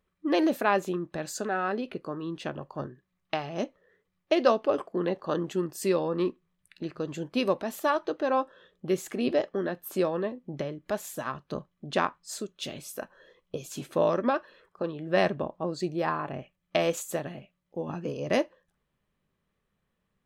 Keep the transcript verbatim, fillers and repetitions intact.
Nelle frasi impersonali che cominciano con è e dopo alcune congiunzioni. Il congiuntivo passato però descrive un'azione del passato già successa e si forma con il verbo ausiliare essere o avere